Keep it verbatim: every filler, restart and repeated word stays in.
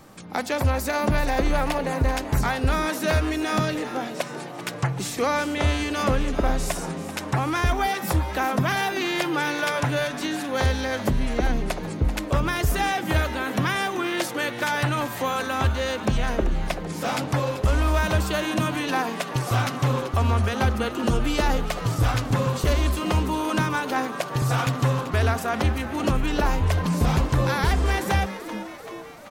I trust myself, like you are more than that. I know, say me no only pass. You show me you know only pass. On my way to Calvary, my luggage is well left behind. Oh my Savior, grant my wish, make I no follow the behind. Sanko, Oluwa lo share you no be like. Sanko, oh my Bella betu no be hype. Sanko, share you to no boo na my guy. Sanko, Bella sabi people no be like. Sanko, I